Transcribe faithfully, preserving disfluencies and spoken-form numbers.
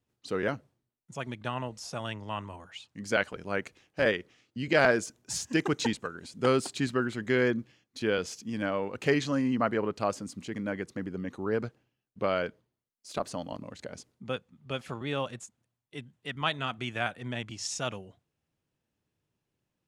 So, yeah. It's like McDonald's selling lawnmowers. Exactly. Like, hey, you guys stick with cheeseburgers. Those cheeseburgers are good. Just, you know, occasionally you might be able to toss in some chicken nuggets, maybe the McRib, but stop selling lawnmowers, guys. But but for real, it's it, it might not be that. It may be subtle.